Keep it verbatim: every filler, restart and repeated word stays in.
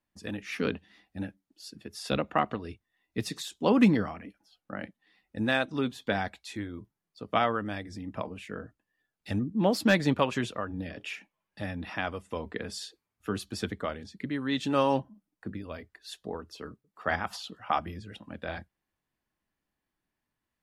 and it should. And it, if it's set up properly, it's exploding your audience, right? And that loops back to, so if I were a magazine publisher, and most magazine publishers are niche and have a focus for a specific audience. It could be regional, it could be like sports or crafts or hobbies or something like that.